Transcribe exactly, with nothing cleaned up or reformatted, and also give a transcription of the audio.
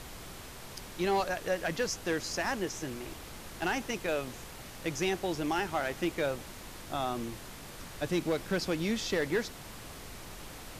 you know, I, I just, there's sadness in me. And I think of examples in my heart. I think of, um, I think what, Chris, what you shared, your